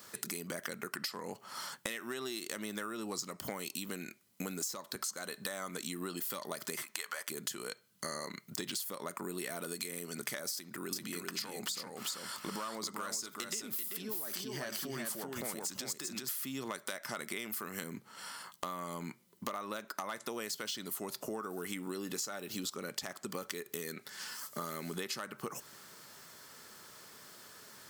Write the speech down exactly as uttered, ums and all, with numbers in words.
get the game back under control. And it really, I mean, there really wasn't a point, even when the Celtics got it down, that you really felt like they could get back into it. Um, they just felt like really out of the game, and the Cavs seemed to really be in control. So, so LeBron was aggressive. LeBron was aggressive. It didn't feel it didn't like feel he had forty-four, forty-four points. points. It just didn't just feel like that kind of game from him. Um, but I like I like the way, especially in the fourth quarter, where he really decided he was going to attack the bucket, and um, when they tried to put